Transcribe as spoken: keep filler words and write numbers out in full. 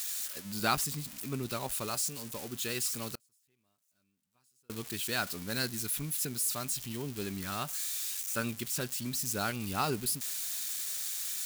du darfst dich nicht immer nur darauf verlassen und bei O B J ist genau das Thema. Was ist er wirklich wert? Und wenn er diese fünfzehn bis zwanzig Millionen will im Jahr, dann gibt es halt Teams, die sagen, ja, du bist ein